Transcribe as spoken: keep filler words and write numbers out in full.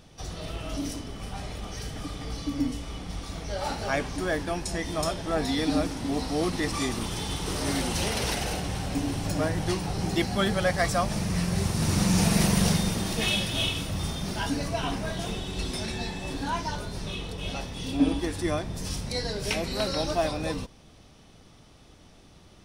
হাইপটো একদম ফেক নহয়, পুৰা ৰিয়েল হয়, বহুত টেষ্টি এইটো। এইটো ডিপ কৰি পেলাই খাই চাওঁ। বহুত টেষ্টি হয়, পুৰা গম পায় মানে